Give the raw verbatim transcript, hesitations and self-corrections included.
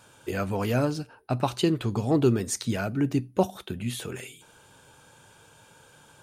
Les Avoriaz appartiennent au grand domaine skiable des Portes du Soleil.